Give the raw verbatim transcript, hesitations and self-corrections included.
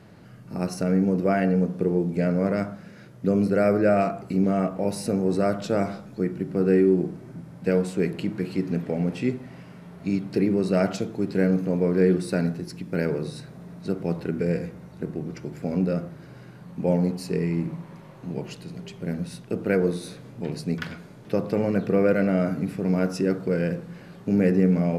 a samim odvajanjem od prvog januara Dom zdravlja ima osam vozača koji pripadaju, deo su ekipe hitne pomoći i tri vozača koji trenutno obavljaju sanitetski prevoz za potrebe Republičkog fonda, bolnice i uopšte, znači prenos, prevoz bolesnika. Totalno neproverena informacija koja je u medijima